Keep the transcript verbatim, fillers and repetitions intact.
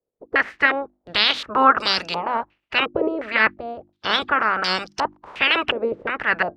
Custom dashboard मार्गेण company व्यापी आङ्कडानां तत् क्षणं प्रवेशं प्रदत्तं।